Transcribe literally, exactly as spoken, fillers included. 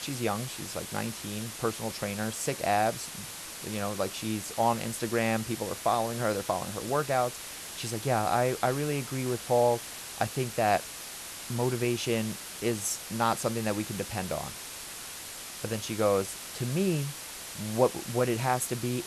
she's young. She's like nineteen, personal trainer, sick abs. You know, like she's on Instagram. People are following her. They're following her workouts. She's like, yeah, I, I really agree with Paul. I think that motivation is not something that we can depend on. But then she goes, to me, what what it has to be